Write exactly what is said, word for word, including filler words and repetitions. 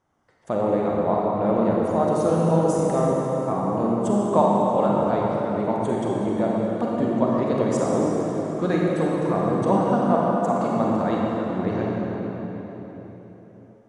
費奧利亞話：兩個人花咗相當時間談論中國可能係美國最重要嘅不斷崛起嘅對手。佢哋仲談論咗黑客襲擊問題。